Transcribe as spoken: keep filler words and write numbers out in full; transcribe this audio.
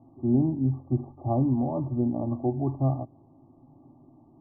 Zudem ist es kein Mord, wenn ein Roboter